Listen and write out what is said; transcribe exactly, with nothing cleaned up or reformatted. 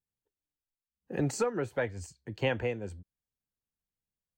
In some respects, it's a campaign that's